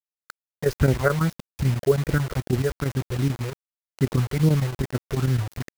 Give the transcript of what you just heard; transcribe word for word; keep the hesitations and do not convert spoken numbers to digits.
Estas ramas se encuentran recubiertas de pelillos que continuamente capturan insectos.